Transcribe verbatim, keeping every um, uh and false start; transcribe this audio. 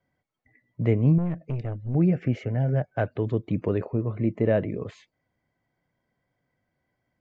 De niña era muy aficionada a todo tipo de juegos literarios.